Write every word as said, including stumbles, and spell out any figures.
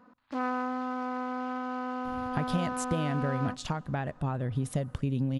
I can't stand very much talk about it, Father, he said pleadingly.